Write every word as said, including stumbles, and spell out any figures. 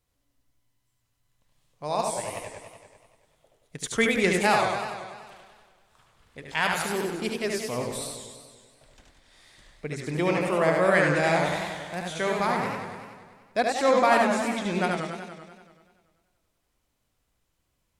Well, I'll say it. It's creepy as hell. It absolutely is, folks. But he's been doing it forever, and uh, that's Joe Biden. That's Joe Biden speaking in